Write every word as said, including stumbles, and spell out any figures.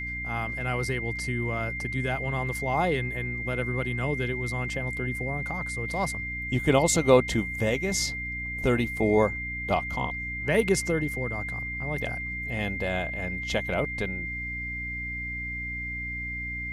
Um, and I was able to uh, to do that one on the fly and, and let everybody know that it was on Channel thirty-four on Cox. So it's awesome. You can also go to Vegas thirty-four dot com. Vegas thirty-four dot com. I like yeah. that. And uh, and check it out and